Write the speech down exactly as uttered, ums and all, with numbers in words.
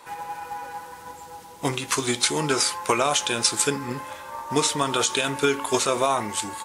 Um die Position des Polarsterns zu finden, muss man das Sternbild Großer Wagen suchen.